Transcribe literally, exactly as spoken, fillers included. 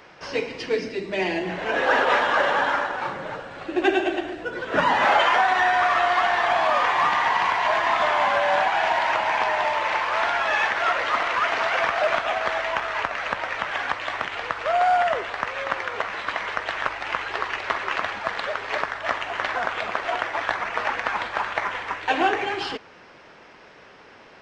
Sick, twisted man.